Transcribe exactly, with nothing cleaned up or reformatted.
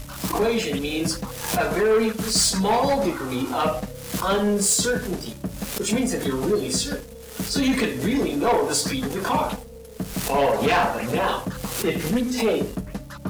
equation means a very small degree of uncertainty, which means that you're really certain. So you can really know the speed of the car. Oh yeah, but now, if you take